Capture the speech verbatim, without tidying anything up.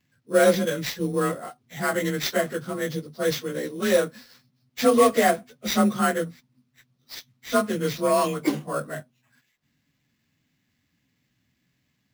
residents who were having an inspector come into the place where they live to look at some kind of something that's wrong with the apartment.